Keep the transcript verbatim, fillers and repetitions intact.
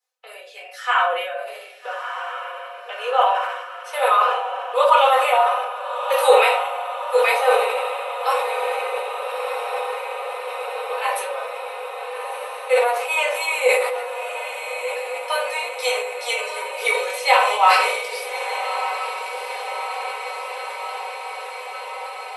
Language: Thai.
เออเห็นข่าวเลยแบบแบบอันนี้บอกใช่ไหมวะหรือว่าคนละประเทศวะจะถูกไหมถูกไหมเธออาจจะแบบเป็นประเทศที่ต้นด้วยกินกินหิวหิวที่อยากไว้